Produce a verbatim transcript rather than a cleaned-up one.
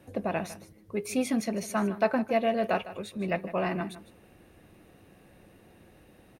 pärast, kuid siis on sellest saanud tagantjärele tarkus, millega pole enam.